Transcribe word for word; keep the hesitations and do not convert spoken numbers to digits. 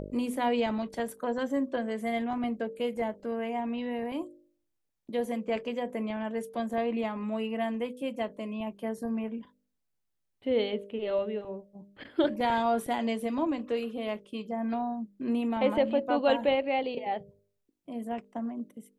ni sabía muchas cosas, entonces en el momento que ya tuve a mi bebé, yo sentía que ya tenía una responsabilidad muy grande y que ya tenía que asumirla. Sí, es que obvio. Ya, o sea, en ese momento dije, aquí ya no, ni mamá Ese ni fue tu golpe papá. de realidad. Exactamente, sí.